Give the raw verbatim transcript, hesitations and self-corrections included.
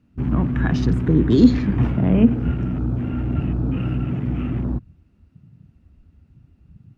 Oh, precious baby. Okay.